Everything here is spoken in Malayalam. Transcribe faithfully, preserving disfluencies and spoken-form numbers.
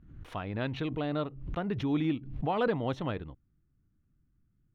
ഫൈനാൻഷ്യൽ പ്ലാനർ തന്റെ ജോലിയിൽ വളരെ മോശമായിരുന്നു.